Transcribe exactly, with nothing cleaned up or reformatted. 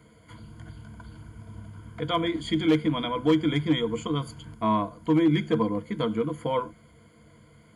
এটা আমি শিটে লিখি, মানে আমার বইতে লিখি নাই অবশ্য, জাস্ট তুমি লিখতে পারো আর কি। তার জন্য ফর